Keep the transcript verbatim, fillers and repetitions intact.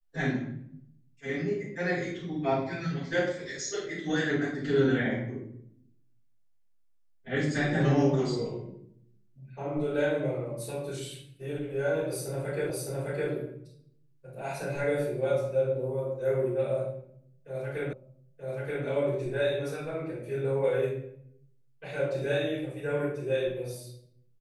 تلج. فاهمني؟ التلج لقيته بعد كده لما طلعت في الحصه لقيته وايرال قد كده دراعي كله. عرفت ساعتها ان هو اتكسر. برضو الحمد لله يعني ما ما اتصبتش كتير يعني، بس انا فاكر بس انا فاكر كانت احسن حاجه في الوقت ده اللي هو الدوري بقى. انا فاكر ان انا فاكر ان اول ابتدائي مثلا كان في اللي هو ايه، احنا ابتدائي ففي دوري ابتدائي بس.